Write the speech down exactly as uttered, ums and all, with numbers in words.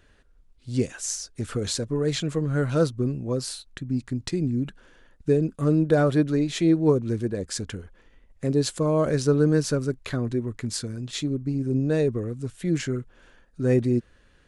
Yes, if her separation from her husband was to be continued, then undoubtedly she would live at Exeter, and as far as the limits of the county were concerned, she would be the neighbour of the future Lady